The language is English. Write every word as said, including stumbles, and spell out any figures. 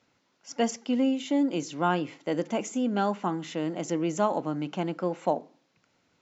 speculation is rife that the taxi malfunctioned as A result of A mechanical fault